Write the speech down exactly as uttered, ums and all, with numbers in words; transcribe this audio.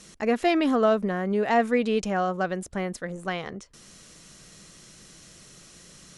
Agafea Mikhailovna knew every detail of Levin's plans for his land.